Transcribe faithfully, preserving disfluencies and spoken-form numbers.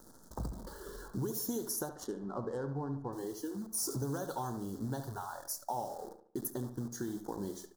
With the exception of airborne formations, the Red Army mechanized all its infantry formations.